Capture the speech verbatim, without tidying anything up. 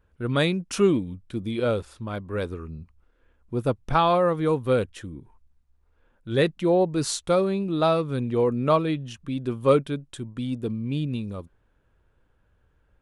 Remain true to the earth, my brethren, with the power of your virtue. Let your bestowing love and your knowledge be devoted to be the meaning of